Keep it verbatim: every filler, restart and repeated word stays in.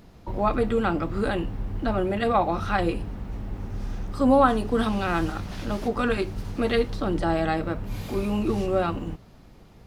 บอกว่าไปดูหนังกับเพื่อนแต่มันไม่ได้บอกว่าใครคือเมื่อวานนี้กูทำงานอะแล้วกูก็เลยไม่ได้สนใจอะไรแบบกูยุ่งๆด้วย